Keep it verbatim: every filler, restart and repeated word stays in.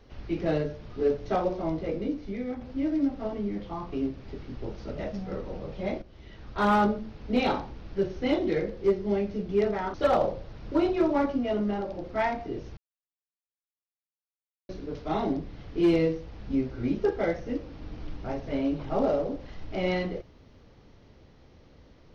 Because with telephone techniques, you're using the phone and you're talking to people, so that's verbal, okay? Um, now, the sender is going to give out. So, when you're working in a medical practice, the phone is you greet the person by saying hello, and